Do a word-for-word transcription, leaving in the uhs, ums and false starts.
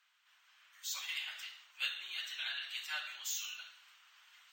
صحيحة مبنية على الكتاب والسنة.